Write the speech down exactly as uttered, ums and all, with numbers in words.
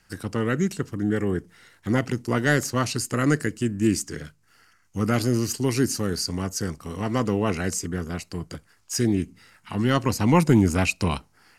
которую родители формируют, она предполагает с вашей стороны какие-то действия. Вы должны заслужить свою самооценку. Вам надо уважать себя за что-то, ценить. А у меня вопрос, а можно ни за что?